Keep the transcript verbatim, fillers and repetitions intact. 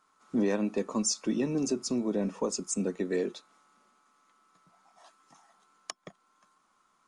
Während der konstituierenden Sitzung wurde ein Vorsitzender gewählt.